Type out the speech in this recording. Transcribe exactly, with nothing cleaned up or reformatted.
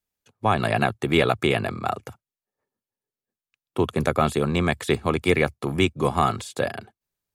Vainaja näytti vielä pienemmältä. Tutkintakansion nimeksi oli kirjattu Viggo Hansen.